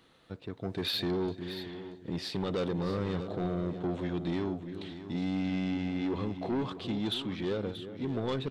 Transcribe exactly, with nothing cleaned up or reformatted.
que aconteceu em cima da Alemanha com o povo judeu e o rancor que isso gera, e mostra